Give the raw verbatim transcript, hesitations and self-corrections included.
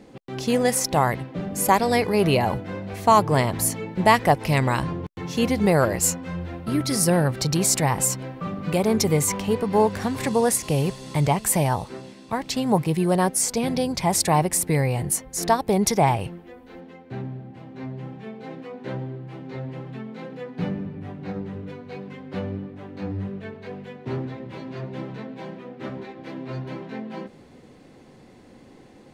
keyless start, satellite radio, fog lamps, backup camera, heated mirrors. You deserve to de-stress. Get into this capable, comfortable Escape and exhale. Our team will give you an outstanding test drive experience. Stop in today.